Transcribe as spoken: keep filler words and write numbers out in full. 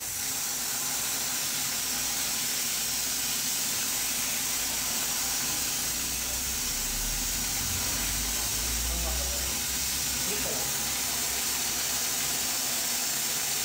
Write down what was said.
Николай.